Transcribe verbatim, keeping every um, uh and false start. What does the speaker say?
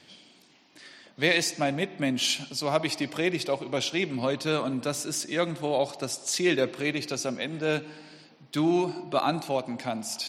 Wer ist mein Mitmensch? So habe ich die Predigt auch überschrieben heute. Und das ist irgendwo auch das Ziel der Predigt, dass am Ende du beantworten kannst.